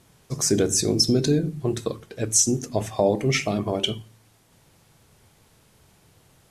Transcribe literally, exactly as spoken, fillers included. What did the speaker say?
Oxidationsmittel und wirkt ätzend auf Haut und Schleimhäute.